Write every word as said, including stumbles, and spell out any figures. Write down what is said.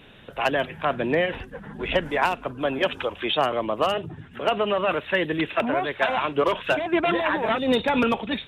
على رقاب الناس ويحب يعاقب من يفطر في شهر رمضان، بغض النظر السيد اللي فطر هذاك عنده رخصه. خليني نكمل، ما قلتلكش